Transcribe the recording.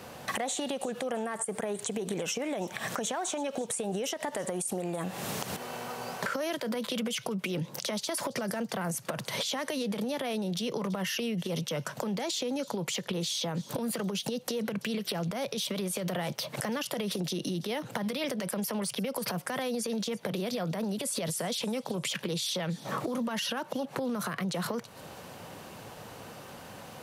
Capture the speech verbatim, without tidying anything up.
Расшири культуры нации проекте бегили жюлень, кожал чане клуб сендижа татата исмилле. Хойр тада кирбич купи. Час-час хутлаган транспорт. Шага едерне районенди урбаши югерджек. Кунда шене клубшик леща. Он зарбушне тебер пилик ялда ишверезе драть. Канаш тарихенди иге. Подрель тада комсомольский бег уславка районезенде перьер ялда нигес ярса шене клубшик леща. Урбашра клуб пулнаха анджахал